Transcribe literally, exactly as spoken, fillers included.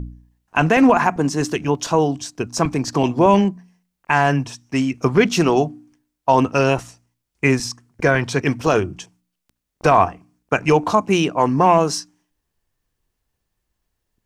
And then what happens is that you're told that something's gone wrong and the original on Earth is going to implode, die. But your copy on Mars